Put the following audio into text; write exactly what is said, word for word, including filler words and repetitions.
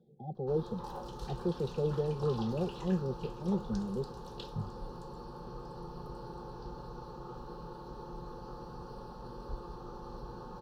Operation. Officials say there will be no Anglican members.